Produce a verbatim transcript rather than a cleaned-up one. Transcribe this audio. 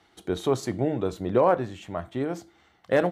As pessoas, segundo as melhores estimativas, eram